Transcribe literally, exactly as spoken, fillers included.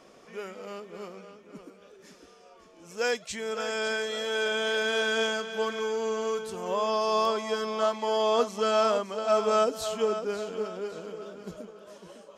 ذکر قنوت های نمازم عوض شده،